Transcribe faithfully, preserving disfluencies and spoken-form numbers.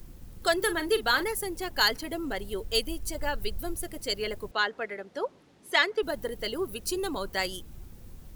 కొంతమంది బాణాసంచా కాల్చడం మరియు యథేచ్ఛగా విధ్వంసక చర్యలకు పాల్పడడంతో శాంతిభద్రతలు విచ్ఛిన్నమవుతాయి.